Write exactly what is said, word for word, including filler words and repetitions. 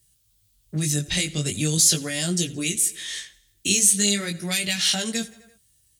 with the people that you're surrounded with? Is there a greater hunger